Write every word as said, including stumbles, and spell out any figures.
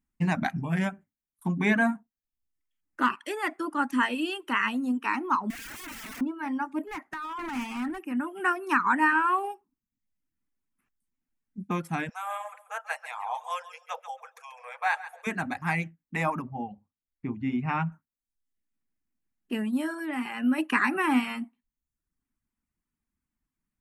Thế là bạn mới á, không biết á. Còn ý là tôi còn thấy cái những cái mỏng nhưng mà nó vẫn là to mà, nó kiểu nó cũng đâu nhỏ đâu. Tôi thấy nó rất là nhỏ hơn những đồng hồ bình thường rồi bạn. Không biết là bạn hay đeo đồng hồ kiểu gì ha? Kiểu như là mấy cái mà